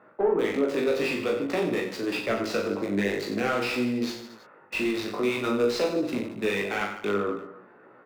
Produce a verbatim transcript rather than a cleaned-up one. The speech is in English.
Only, let's say, let's say she's working ten days, so that she counted seven clean days. And now she's she's clean on the seventeenth day after